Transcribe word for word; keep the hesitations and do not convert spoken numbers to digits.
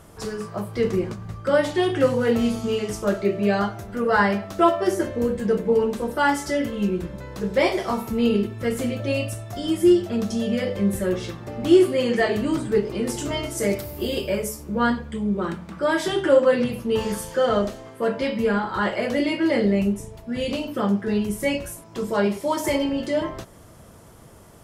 of tibia. Kirschner clover leaf nails for tibia provide proper support to the bone for faster healing. The bend of nail facilitates easy anterior insertion. These nails are used with instrument set A S one two one. Kirschner clover leaf nails curve for tibia are available in lengths varying from twenty-six to forty-four centimeters